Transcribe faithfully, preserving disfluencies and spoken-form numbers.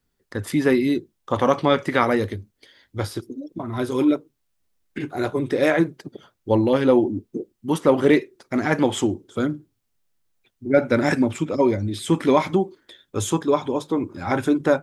كانت في زي ايه قطرات ميه بتيجي عليا كده. بس في الواقع انا عايز اقول لك، انا كنت قاعد، والله لو بص لو غرقت انا قاعد مبسوط، فاهم؟ بجد انا قاعد مبسوط قوي، يعني الصوت لوحده، الصوت لوحده اصلا، عارف انت،